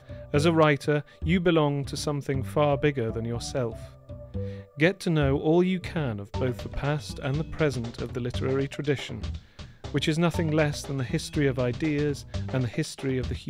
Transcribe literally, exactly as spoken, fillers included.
As a writer, you belong to something far bigger than yourself. Get to know all you can of both the past and the present of the literary tradition, which is nothing less than the history of ideas and the history of the human